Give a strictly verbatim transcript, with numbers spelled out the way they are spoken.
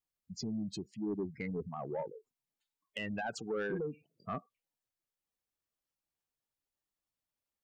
continue to fuel this game with my wallet. And that's where, huh?